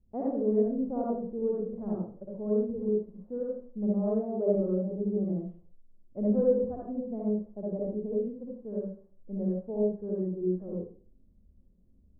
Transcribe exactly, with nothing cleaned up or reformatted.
Everywhere he saw the steward's account, according to which the serf's manorial labor had been diminished, and heard the touching thanks of deputations of serfs in their full-skirted blue coats.